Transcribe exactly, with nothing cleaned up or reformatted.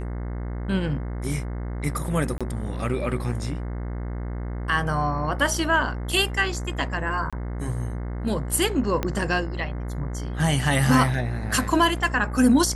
うん。え、え、囲まれたこともある、ある感じ？あのー私は警戒してたから、うんうん。もう全部を疑うぐらいの気持ち。はいはいはいはは、いはいはい。囲まれたからこれもし